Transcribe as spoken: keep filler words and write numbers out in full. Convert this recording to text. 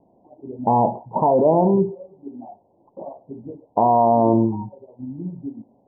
at tight end. Um,